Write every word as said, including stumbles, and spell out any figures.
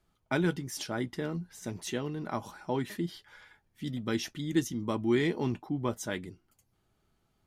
Allerdings scheitern Sanktionen auch häufig, wie die Beispiele Simbabwe und Kuba zeigen.